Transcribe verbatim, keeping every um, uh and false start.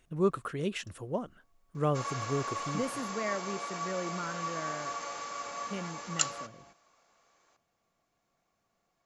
The work of creation, for one, rather than the work of healing. This is where we should really monitor him mentally.